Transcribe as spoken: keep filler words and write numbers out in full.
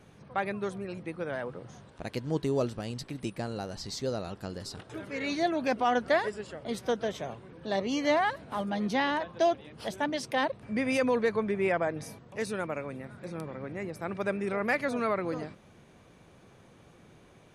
paguen dos mil i pico d'euros. Per aquest motiu, els veïns critiquen la decisió de l'alcaldessa. Superilla el que porta és, és tot això. La vida, el menjar, tot està més car. Vivia molt bé com vivia abans. És una vergonya, és una vergonya, ja està, no podem dir res més que és una vergonya.